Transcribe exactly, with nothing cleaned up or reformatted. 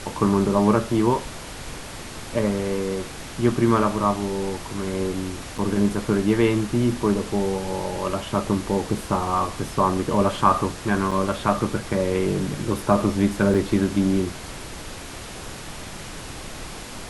col mondo lavorativo. E io prima lavoravo come organizzatore di eventi, poi dopo ho lasciato un po' questa- questo ambito, ho lasciato, mi hanno lasciato perché lo Stato svizzero ha deciso di